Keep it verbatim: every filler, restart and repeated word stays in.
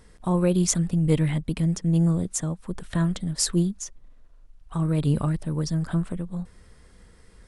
Already something bitter had begun to mingle itself with the fountain of sweets. Already Arthur was uncomfortable.